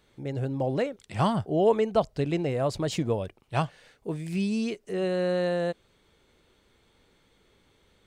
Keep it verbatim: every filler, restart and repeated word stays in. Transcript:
min hund Molly, ja. Og min datter Linnea som er tjue år. Ja. Og vi... Eh,